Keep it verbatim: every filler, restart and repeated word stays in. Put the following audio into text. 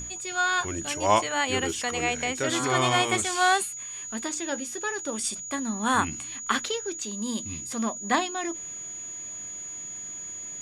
こんにちは。こんにちは。よろしくお願いいたします。よろしくお願いいたします。私がビスバルトを知ったのは、うん、秋口にその大丸